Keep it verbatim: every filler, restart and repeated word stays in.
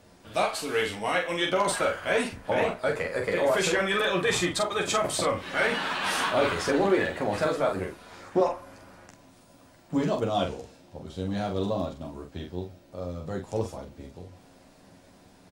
That's the reason why, on your doorstep, eh? All hey? right, okay, okay. Get fishy right, so... on your little dishy, top of the chops, son, eh? Okay, so what do we know? Come on, tell us about the group. Well, we've not been idle, obviously, and we have a large number of people, uh, very qualified people,